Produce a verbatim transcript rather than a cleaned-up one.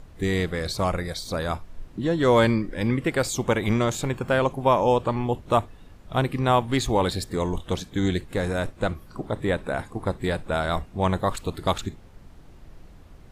T V-sarjassa. Ja, ja joo, en, en mitenkään superinnoissani tätä elokuvaa oota, mutta ainakin nämä on visuaalisesti ollut tosi tyylikkäitä, että kuka tietää, kuka tietää. Ja vuonna kaksituhattakaksikymmentä